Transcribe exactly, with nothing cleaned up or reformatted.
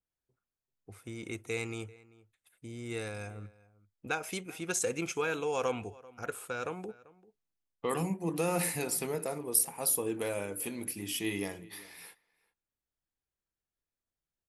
وفي ايه تاني؟ في آه، لا، في في بس قديم شويه، اللي هو رامبو. عارف آه، رامبو؟ رامبو ده سمعت عنه بس حاسه هيبقى فيلم كليشيه يعني.